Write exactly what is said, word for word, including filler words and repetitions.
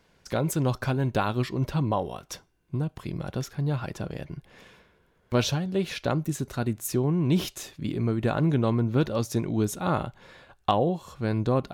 Das Ganze noch kalendarisch untermauert. Na prima, das kann ja heiter werden. Wahrscheinlich stammt diese Tradition nicht, wie immer wieder angenommen wird, aus den U S A, auch wenn dort